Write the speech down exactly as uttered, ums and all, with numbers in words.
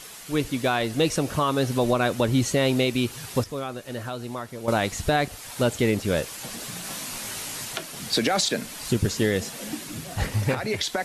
with you guys. Make some comments about what I what he's saying, maybe what's going on in the housing market, what I expect. Let's get into it. So Justin, super serious. How do you expect